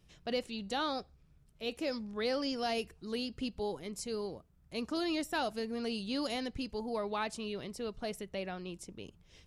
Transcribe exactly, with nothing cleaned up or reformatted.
But if you don't, it can really like lead people into, including yourself, it can lead you and the people who are watching you into a place that they don't need to be.